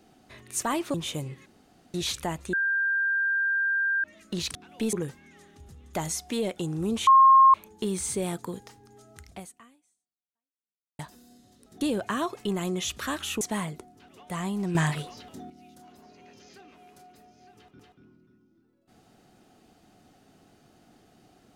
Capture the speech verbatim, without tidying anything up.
Zwei Wünschen. Die Stadt Ich Bier. Das Bier in München ist sehr gut. Es heißt, gehe auch in eine Sprachschule. Deine Marie.